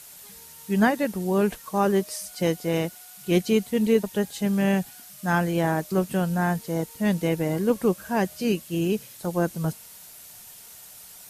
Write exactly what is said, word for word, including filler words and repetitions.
United World College 제제 게지 튠디부터 치면 나리아 롭존나제 튠데베 룹투 카지기 저거였더만